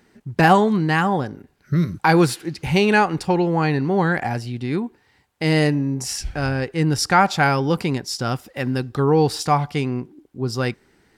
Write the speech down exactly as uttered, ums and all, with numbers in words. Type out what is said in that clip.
Balnallen. Hmm. I was hanging out in Total Wine and More, as you do, and uh, in the Scotch aisle looking at stuff, and the girl stalking was like